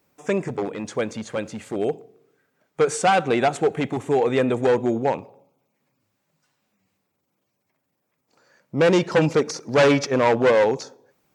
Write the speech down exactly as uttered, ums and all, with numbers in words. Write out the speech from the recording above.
thinkable in twenty twenty-four, but sadly, that's what people thought at the end of World War One. Many conflicts rage in our world,